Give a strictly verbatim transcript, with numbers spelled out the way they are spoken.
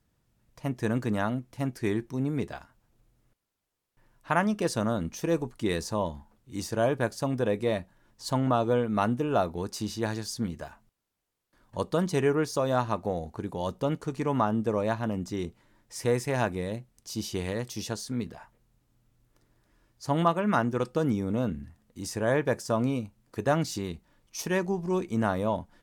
텐트는 그냥 텐트일 뿐입니다. 하나님께서는 출애굽기에서 이스라엘 백성들에게 성막을 만들라고 지시하셨습니다. 어떤 재료를 써야 하고 그리고 어떤 크기로 만들어야 하는지 세세하게 지시해 주셨습니다. 성막을 만들었던 이유는 이스라엘 백성이 그 당시 출애굽으로 인하여